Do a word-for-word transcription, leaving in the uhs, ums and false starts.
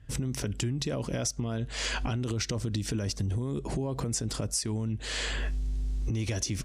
aufnimmt, verdünnt ja auch erstmal andere Stoffe, die vielleicht in ho- hoher Konzentration negativ